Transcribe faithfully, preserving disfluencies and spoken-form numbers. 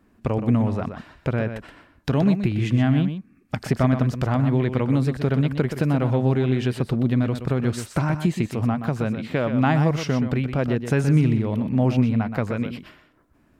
prognózam. Pred tromi týždňami, ak si pamätám správne, boli prognózy, ktoré v niektorých scenároch hovorili, že sa tu budeme rozprávať o státisícoch nakazených. V najhoršom prípade cez milión možných nakazených.